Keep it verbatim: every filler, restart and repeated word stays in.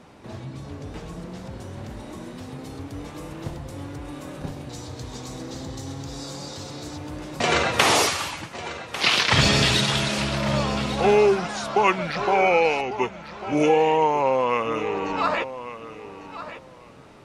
SpongeBob! Why?